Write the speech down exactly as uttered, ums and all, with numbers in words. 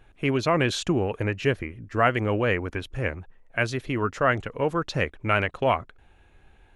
He was on his stool in a jiffy, driving away with his pen, as if he were trying to overtake nine o'clock.